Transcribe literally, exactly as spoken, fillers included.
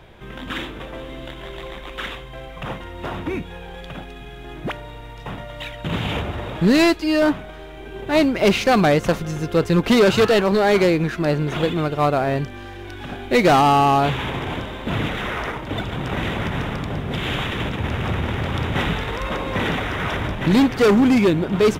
Hm. Seht ihr? Ein echter Meister für die Situation. Okay, ich hätte einfach nur Eigelegen schmeißen müssen. Fällt mir mal gerade ein. Egal. Link der Hooligan mit dem Baseball.